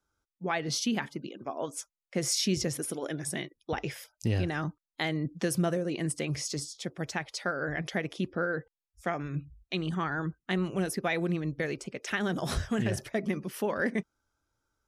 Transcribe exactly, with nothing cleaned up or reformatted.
why does she have to be involved? Because she's just this little innocent life, yeah. you know, and those motherly instincts just to protect her and try to keep her from any harm. I'm one of those people, I wouldn't even barely take a Tylenol when yeah. I was pregnant before.